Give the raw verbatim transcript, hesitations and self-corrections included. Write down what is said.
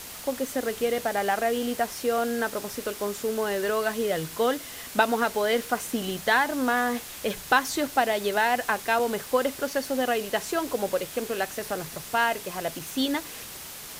que se requiere para la rehabilitación a propósito del consumo de drogas y de alcohol. Vamos a poder facilitar más espacios para llevar a cabo mejores procesos de rehabilitación, como por ejemplo el acceso a nuestros parques, a la piscina,